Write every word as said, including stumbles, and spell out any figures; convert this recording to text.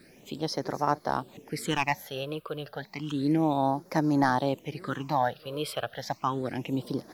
figlia si è trovata questi ragazzini con il coltellino camminare per i corridoi, quindi si era presa paura anche mia figlia.